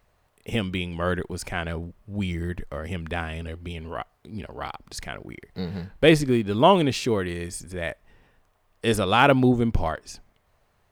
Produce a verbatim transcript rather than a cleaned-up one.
him being murdered was kind of weird, or him dying or being ro- you know robbed is kind of weird. Mm-hmm. Basically, the long and the short is that there's a lot of moving parts.